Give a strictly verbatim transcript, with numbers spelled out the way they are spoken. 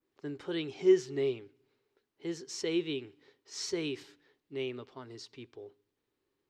than putting his name, his saving, safe name upon his people.